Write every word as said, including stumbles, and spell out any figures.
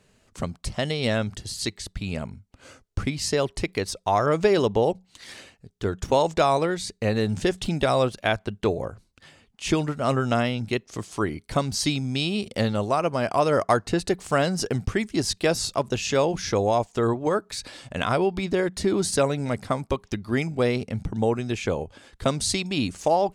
from ten a.m. to six p.m. Pre-sale tickets are available. They're twelve dollars and then fifteen dollars at the door. Children under nine get for free. Come see me and a lot of my other artistic friends and previous guests of the show show off their works, and I will be there too, selling my comic book The Green Way and promoting the show. Come see me, Fall